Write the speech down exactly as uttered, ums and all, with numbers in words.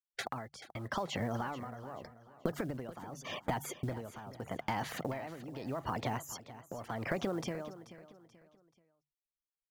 art, and culture of our modern world. Look for Bibliophiles, that's Bibliophiles with an F, wherever you get your podcasts, or find curriculum materials,